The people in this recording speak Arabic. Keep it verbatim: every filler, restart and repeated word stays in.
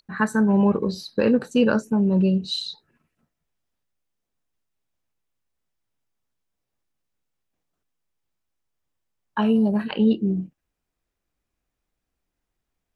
حسن ومرقص بقاله كتير اصلا ما جاش. ايوه ده حقيقي.